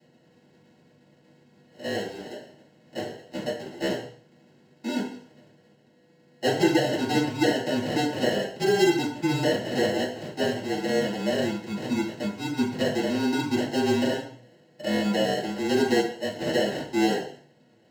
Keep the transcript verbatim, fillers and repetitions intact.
And uh, a little bit